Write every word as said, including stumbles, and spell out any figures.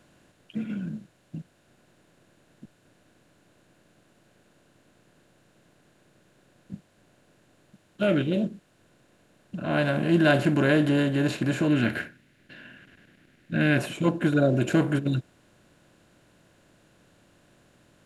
Tabii canım. Aynen. İlla ki buraya ge- geliş gidiş olacak. Evet, çok güzeldi. Çok güzel.